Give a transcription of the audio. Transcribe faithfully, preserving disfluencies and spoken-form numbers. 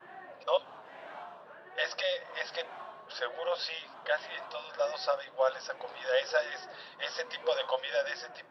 No, es que, es que seguro sí, casi en todos lados sabe igual esa comida, esa es, ese tipo de comida de ese tipo